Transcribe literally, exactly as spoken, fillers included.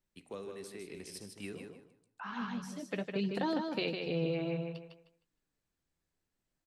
licuado en ese, en ese sentido. Ay, no sé, pero filtrados que, que,